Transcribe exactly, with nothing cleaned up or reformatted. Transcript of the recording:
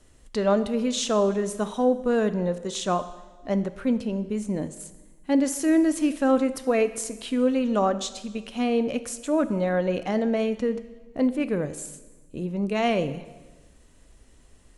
lifted onto his shoulders the whole burden of the shop and the printing business, and as soon as he felt its weight securely lodged, he became extraordinarily animated and vigorous, even gay.